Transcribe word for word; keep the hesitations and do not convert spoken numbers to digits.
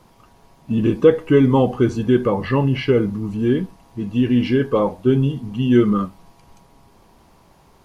Il est actuellement présidé par Jean-Michel Bouvier et dirigé par Denis Guillemin.